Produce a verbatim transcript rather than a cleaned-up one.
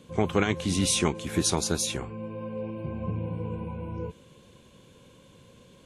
contre l'Inquisition qui fait sensation.